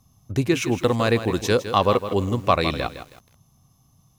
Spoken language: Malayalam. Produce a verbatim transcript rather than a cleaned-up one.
അധിക ഷൂട്ടർമാരെക്കുറിച്ച് അവർ ഒന്നും പറയില്ല.